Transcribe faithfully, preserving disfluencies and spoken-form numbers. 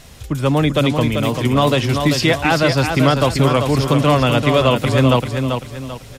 Puigdemont i Toni Comín. El Tribunal de Justícia ha desestimat el seu recurs contra la negativa del president del